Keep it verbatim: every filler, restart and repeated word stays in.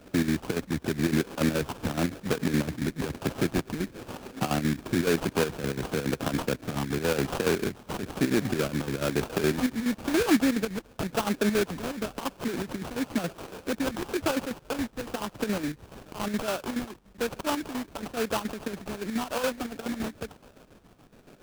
the Secretary understand that you might be specifically, and to those of course I understand the concept around the world, so it's succeeded beyond the realistic. We don't do the example here today, but absolutely Christmas. But you're just supposed to speak this afternoon, and uh, you know, there's something I'm so down to say, not all of them are going to make the